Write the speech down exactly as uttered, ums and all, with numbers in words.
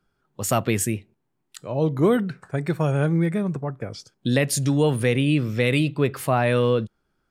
What's up, A C? All good. Thank you for having me again on the podcast. Let's do a very, very quick fire